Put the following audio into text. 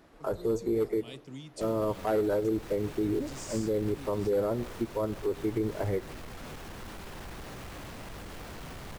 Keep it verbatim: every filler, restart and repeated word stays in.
associated uh, file I will send to you, and then you, from there on keep on proceeding ahead.